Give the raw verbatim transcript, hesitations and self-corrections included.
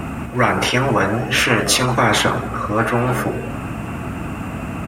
阮廷闻是清化省河中府。